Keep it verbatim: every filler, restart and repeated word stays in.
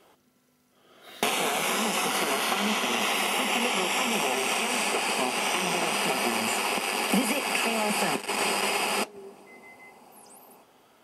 Visit Creole Film.